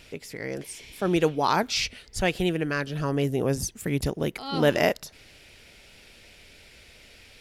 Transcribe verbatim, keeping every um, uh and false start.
experience for me to watch. So I can't even imagine how amazing it was for you to like oh. live it.